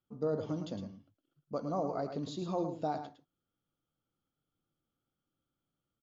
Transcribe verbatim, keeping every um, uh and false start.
bird hunting. But now I can see how that